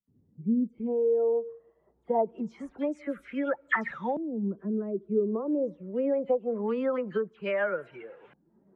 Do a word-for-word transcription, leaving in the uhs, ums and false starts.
detail that it just makes you feel at home and like your mom is really taking really good care of you.